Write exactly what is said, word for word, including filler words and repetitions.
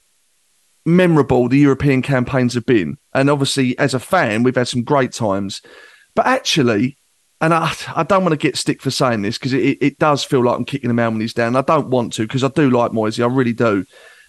memorable the European campaigns have been. And obviously, as a fan, we've had some great times. But actually, and I, I don't want to get stick for saying this because it, it does feel like I'm kicking him out when he's down. I don't want to because I do like Moisey, I really do.